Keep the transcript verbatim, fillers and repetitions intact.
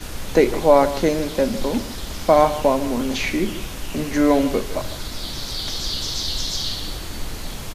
Teck-Hwa Keng Temple, Fa Hua Monastery, and Jurong Bird Park.